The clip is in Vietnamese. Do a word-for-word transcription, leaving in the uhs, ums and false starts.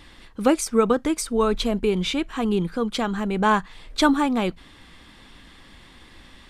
Vex Robotics World Championship hai không hai ba trong hai ngày